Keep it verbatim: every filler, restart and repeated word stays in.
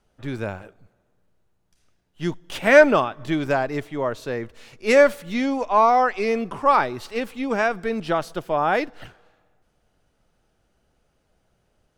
do that. You cannot do that if you are saved. If you are in Christ, if you have been justified,